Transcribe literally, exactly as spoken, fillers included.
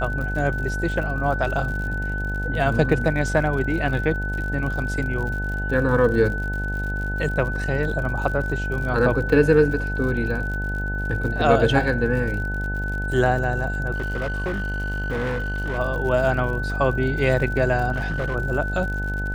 او نروح نلعب بلاي ستيشن او نقعد على القهوه. يعني فاكر تانية ثانوي دي انا غبت اتنين وخمسين يوم. يا نهار ابيض، انت متخيل انا ما حضرتش يوم انا يعتبر. كنت لازم اثبت حضوري. لا انا كنت اه ببقى لا شغل دماغي. لا لا لا انا كنت بدخل اه و... وانا واصحابي ايه يا رجاله هنحضر ولا لا،